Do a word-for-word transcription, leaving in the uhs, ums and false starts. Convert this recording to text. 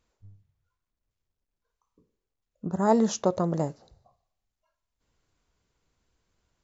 брали что там блядь